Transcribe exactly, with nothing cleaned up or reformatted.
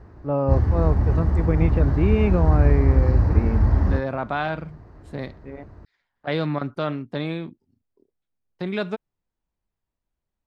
Los juegos que son tipo Initial D, como de Dream. De derrapar, sí. sí. Hay un montón. Tenéis los dos.